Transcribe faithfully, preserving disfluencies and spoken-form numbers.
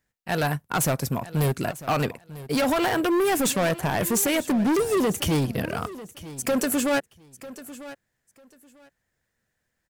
Eller asiatisk mat, nudlar, ja ni vet. Jag håller ändå med försvaret här, för säg att det blir ett krig nu då. Ska inte försvaret... Ska inte försvaret... Ska inte försvaret...